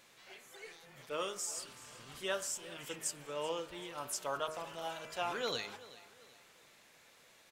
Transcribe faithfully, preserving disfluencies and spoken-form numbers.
Those... He has invincibility on startup on that attack. Really?